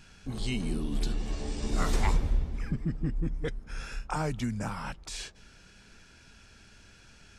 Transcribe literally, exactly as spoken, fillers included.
Yield. I do not.